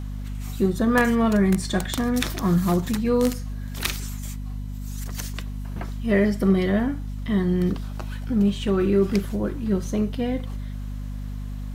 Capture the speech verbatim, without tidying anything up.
user manual or instructions on how to use. Here is the mirror, and let me show you before using it.